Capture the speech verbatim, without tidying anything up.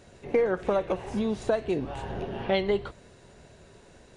here for like a few seconds, and they